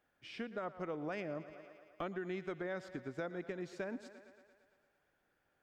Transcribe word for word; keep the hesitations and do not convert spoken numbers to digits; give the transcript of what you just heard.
should not put a lamp underneath a basket. Does that make any sense?